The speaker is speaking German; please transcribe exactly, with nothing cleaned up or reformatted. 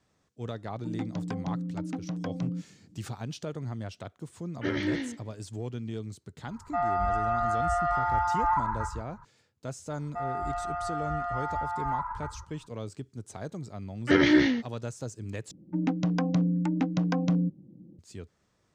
oder Gardelegen auf dem Marktplatz gesprochen. Die Veranstaltungen haben ja stattgefunden, aber im Netz, aber es wurde nirgends bekannt gegeben. Also ansonsten plakatiert man das ja, dass dann äh, X Y heute auf dem Marktplatz spricht oder es gibt eine Zeitungsannonce, aber dass das im Netz passiert.